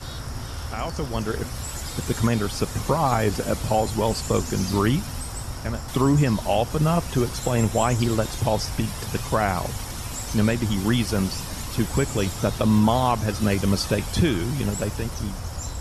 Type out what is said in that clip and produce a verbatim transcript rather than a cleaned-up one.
I also wonder if, if the commander's surprised at Paul's well-spoken Greek and it threw him off enough to explain why he lets Paul speak to the crowd. You know, maybe he reasons too quickly that the mob has made a mistake too. You know, they think he